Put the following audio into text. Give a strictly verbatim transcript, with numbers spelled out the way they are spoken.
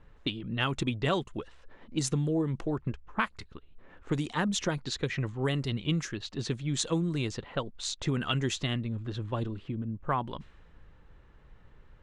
theme now to be dealt with is the more important practically, for the abstract discussion of rent and interest is of use only as it helps to an understanding of this vital human problem.